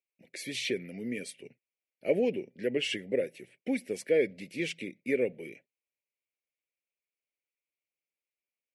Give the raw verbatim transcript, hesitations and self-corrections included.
к священному месту. А воду для больших братьев пусть таскают детишки и рабы.